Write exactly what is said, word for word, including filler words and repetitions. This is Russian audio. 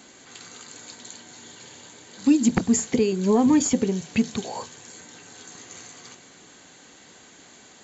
Выйди побыстрее, не ломайся, блин, петух.